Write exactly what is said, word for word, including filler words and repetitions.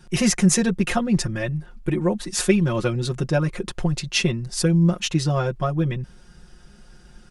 It is considered becoming to men, but it robs its female owners of the delicate pointed chin so much desired by women.